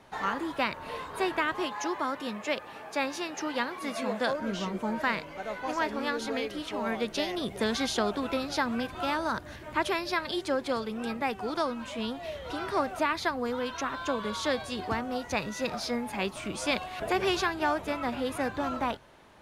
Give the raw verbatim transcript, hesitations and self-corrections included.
华丽感，再搭配珠宝点缀，展现出杨紫琼的女王风范。另外，同样是媒体宠儿的 Jennie， 则是首度登上 Met Gala， 她穿上一九九零年代古董裙，平口加上微微抓皱的设计，完美展现身材曲线，再配上腰间的黑色缎带。